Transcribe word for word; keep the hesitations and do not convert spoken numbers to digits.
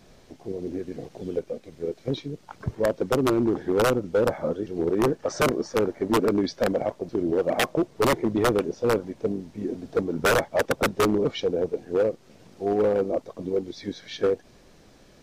حكومة من هذه الحكومة التي اعتبرت فاشلة. واعتبرنا أن الحوار البارح رئيس الجمهورية أصر إصرار كبير أنه يستعمل حق الدستوري وهذا حقه، ولكن بهذا الإصرار اللي تم اللي تم البارح أعتقد أنه أفشل هذا الحوار، ونعتقد أنه سيوسف الشهاد